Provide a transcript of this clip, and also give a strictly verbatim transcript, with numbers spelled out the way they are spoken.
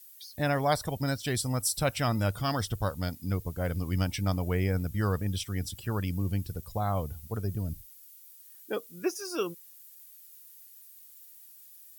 And our last couple of minutes, Jason, let's touch on the Commerce Department notebook item that we mentioned on the way in, the Bureau of Industry and Security moving to the cloud. What are they doing? No, this is a